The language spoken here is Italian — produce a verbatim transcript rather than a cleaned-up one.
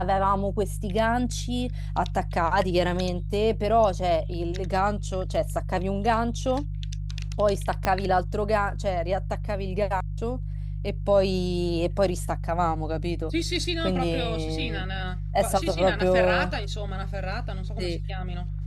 avevamo questi ganci attaccati chiaramente, però cioè, il gancio, cioè staccavi un gancio, poi staccavi l'altro gancio, cioè riattaccavi il gancio e poi, e poi ristaccavamo, capito? Sì, sì, sì, no, Quindi proprio, sì, sì, una, una- è qua- sì, stato sì, una, una proprio... ferrata, insomma, una ferrata, non so come si Sì. chiamino.